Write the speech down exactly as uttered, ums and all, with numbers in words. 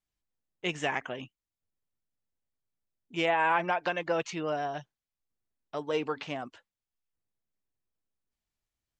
Exactly. Yeah, I'm not gonna go to a a labor camp.